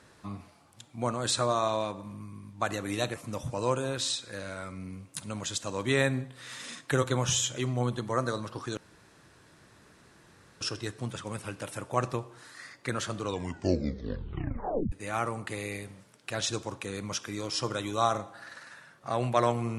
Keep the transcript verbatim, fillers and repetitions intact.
Bueno, esa variabilidad creciendo jugadores, eh, no hemos estado bien. Creo que hemos hay un momento importante cuando hemos cogido esos diez puntos que comienza el tercer cuarto, que nos han durado muy poco. De Aaron, que, que han sido porque hemos querido sobreayudar a un balón